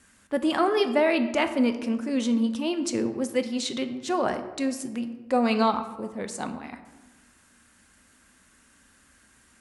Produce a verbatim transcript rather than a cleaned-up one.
But the only very definite conclusion he came to was that he should enjoy Deucedly going off with her somewhere.